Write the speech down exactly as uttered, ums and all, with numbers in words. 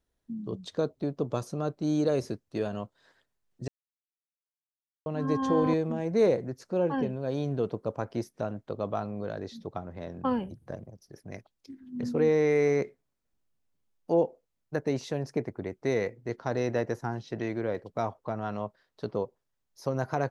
どっちかっていうと、バスマティライスっていう、あの、同じで潮流米で、で作られてるのがインドとかパキスタンとかバングラデシュとかの辺一帯のやつですね。でそれをだいたい一緒につけてくれて、でカレーだいたいさん種類ぐらいとか、他のあのちょっとそんな辛く